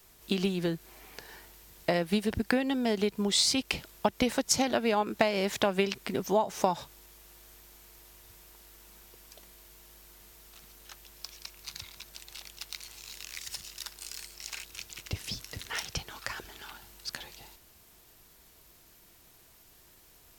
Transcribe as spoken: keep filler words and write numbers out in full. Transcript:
i livet. Uh, vi vil begynde med lidt musik, og det fortæller vi om bagefter, hvilken, hvorfor. Det er fint. Nej, det er noget gammelt noget. Skal du ikke?